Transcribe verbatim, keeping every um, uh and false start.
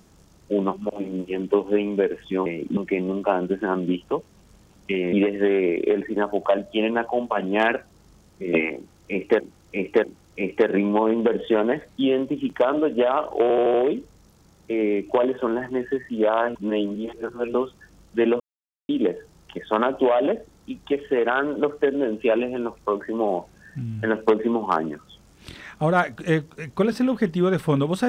unos movimientos de inversión eh, que nunca antes se han visto. Eh, y desde el Sinafocal quieren acompañar eh, este, este, este ritmo de inversiones, identificando ya hoy eh, cuáles son las necesidades de ingresos de los de los perfiles que son actuales y que serán los tendenciales en los próximos mm. en los próximos años. Ahora, eh, ¿cuál es el objetivo de fondo? ¿Vos